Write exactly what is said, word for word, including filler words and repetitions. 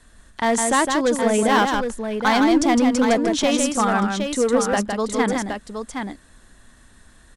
As Satchel is laid up, I am intending to let the Chase farm to a respectable tenant.